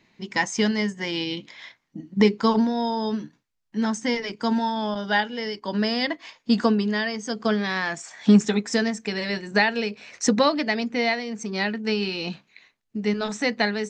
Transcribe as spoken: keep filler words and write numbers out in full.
indicaciones de, de cómo, no sé, de cómo darle de comer y combinar eso con las instrucciones que debes darle. Supongo que también te da de enseñar de, de, no sé, tal vez